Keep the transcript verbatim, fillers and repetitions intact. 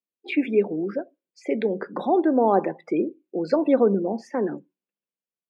L'étuvier rouge s'est donc grandement adapté aux environnements salins.